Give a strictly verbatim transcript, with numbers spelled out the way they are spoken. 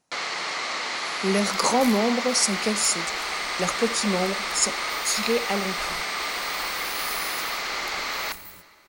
Leurs grands membres sont cassés, leurs petits membres sont tirés alentour.